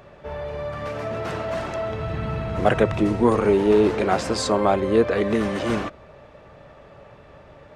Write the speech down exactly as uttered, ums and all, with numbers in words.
markabkii ugu horeeyay ganacsatada Soomaaliyeed ay leeyihiin